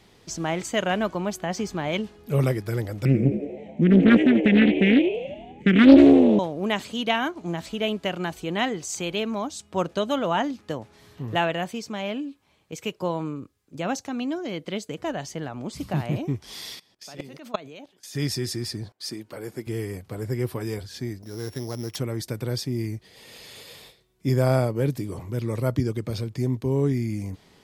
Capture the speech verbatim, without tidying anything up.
Ismael Serrano, ¿cómo estás, Ismael? Hola, ¿qué tal? Encantado. Bueno, un placer tenerte. Fernando. Una gira, una gira internacional, Seremos por todo lo alto. Mm. La verdad, Ismael, es que con ya vas camino de tres décadas en la música, ¿eh? Parece sí. que fue ayer. Sí, sí, sí, sí, sí, parece que parece que fue ayer. Sí, yo de vez en cuando echo la vista atrás y y da vértigo ver lo rápido que pasa el tiempo y